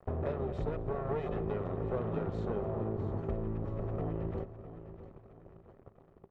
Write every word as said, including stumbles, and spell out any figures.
having separated them from their siblings.